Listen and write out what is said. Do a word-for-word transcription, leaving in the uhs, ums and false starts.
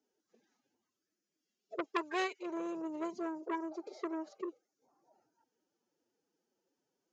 Попугай Ильи Медведева в городе Киселевске.